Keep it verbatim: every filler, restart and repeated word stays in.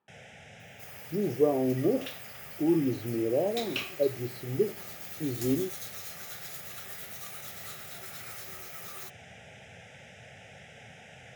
Yuba U Muḥ ur yezmir ara ad isellek Tiziri.